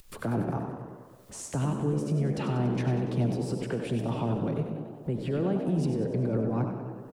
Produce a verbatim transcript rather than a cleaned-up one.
Forgot about. Stop wasting your time trying to cancel subscriptions the hard way. Make your life easier and go to rock